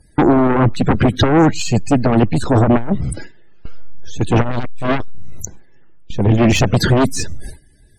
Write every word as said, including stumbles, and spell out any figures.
un petit peu plus tôt, c'était dans l'Épître aux Romains. C'était genre la lecture. J'avais lu le chapitre huit.